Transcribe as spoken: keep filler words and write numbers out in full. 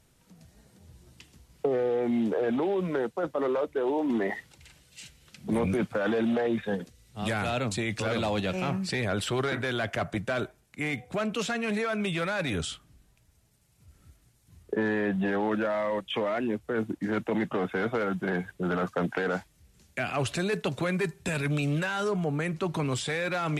En, en U M E, pues para los lados de U M E. No sé, sale el Meise. Ah, ya, claro, sí, claro. La Boyacá. Sí. sí, al sur de la capital. ¿Cuántos años llevan Millonarios? Eh, llevo ya ocho años, pues hice todo mi proceso desde, desde las canteras. ¿A usted le tocó en determinado momento conocer a